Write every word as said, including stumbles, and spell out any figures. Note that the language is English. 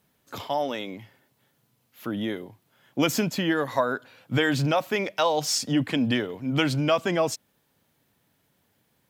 calling for you. Listen to your heart. There's nothing else you can do. There's nothing else